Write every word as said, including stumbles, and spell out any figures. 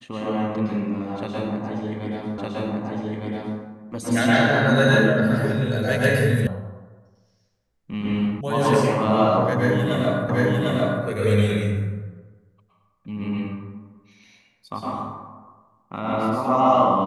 شوية ممكن شغّال زي كده، شغّال زي كده، بس مش يعني أنا بدأت أروح الأماكن إمم، مصيف بقى وحاجات جميلة وحاجات جميلة بتبقى جميلة جدًا. إمم، صح. أنا الصراحة